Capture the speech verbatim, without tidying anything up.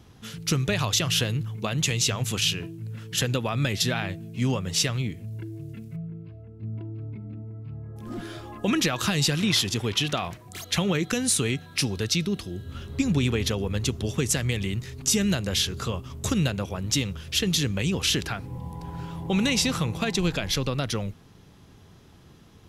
准备好向神完全降服时，神的完美之爱与我们相遇。我们只要看一下历史就会知道，成为跟随主的基督徒，并不意味着我们就不会再面临艰难的时刻、困难的环境，甚至没有试探。我们内心很快就会感受到那种